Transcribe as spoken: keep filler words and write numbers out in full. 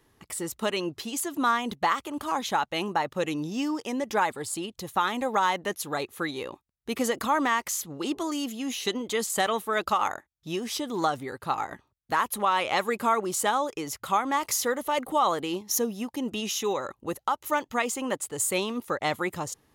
is putting peace of mind back in car shopping by putting you in the driver's seat to find a ride that's right for you. Because at CarMax, we believe you shouldn't just settle for a car. You should love your car. That's why every car we sell is CarMax certified quality, so you can be sure with upfront pricing that's the same for every customer.